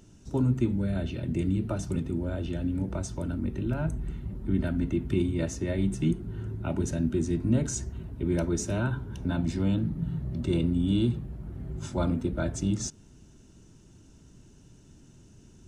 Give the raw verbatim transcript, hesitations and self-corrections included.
Pour nous te voyager, dernier passeport nous te voyager, animaux passeport nous mettre là, et puis nous mettre pays à Haïti, après ça nous pèse next, et puis après ça nous joindre dernier fois nous te parti.